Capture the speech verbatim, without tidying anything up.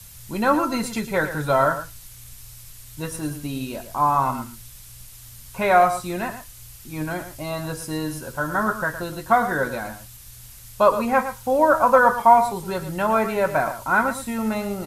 We know who these two characters are. This is the um, Chaos unit, unit, and this is, if I remember correctly, the Kagura guy. But we have four other apostles we have no idea about. I'm assuming